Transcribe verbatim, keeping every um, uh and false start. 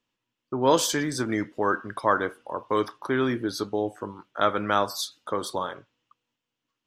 The Welsh cities of Newport and Cardiff are both clearly visible from Avonmouth's coastline.